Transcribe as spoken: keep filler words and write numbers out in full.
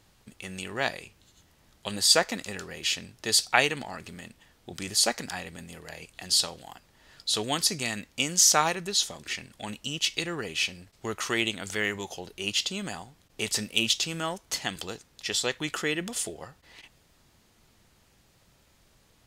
in the array. On the second iteration, this item argument will be the second item in the array, and so on. So once again, inside of this function, on each iteration, we're creating a variable called H T M L. It's an H T M L template, just like we created before.